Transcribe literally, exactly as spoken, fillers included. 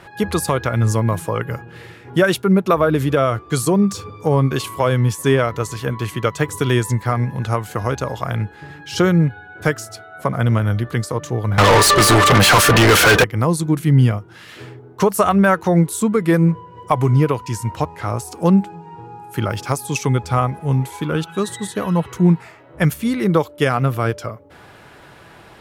gibt es heute eine Sonderfolge. Ja, ich bin mittlerweile wieder gesund und ich freue mich sehr, dass ich endlich wieder Texte lesen kann und habe für heute auch einen schönen Text von einem meiner Lieblingsautoren herausgesucht und ich hoffe, dir gefällt er genauso gut wie mir. Kurze Anmerkung zu Beginn, abonnier doch diesen Podcast und vielleicht hast du es schon getan und vielleicht wirst du es ja auch noch tun, empfiehl ihn doch gerne weiter.